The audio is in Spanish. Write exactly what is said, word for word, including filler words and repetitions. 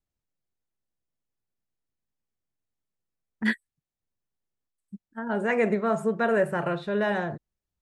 Ah, o sea que tipo súper desarrolló la,